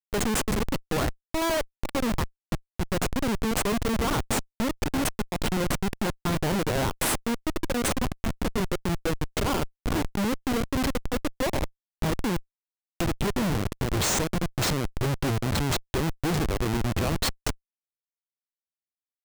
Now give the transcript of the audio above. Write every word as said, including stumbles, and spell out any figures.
businesses before.